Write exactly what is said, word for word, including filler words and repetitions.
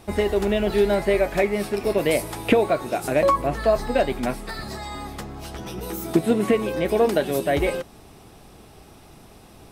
男性と胸の柔軟性が改善することで胸郭が上がりバストアップができます。うつ伏せに寝転んだ状態で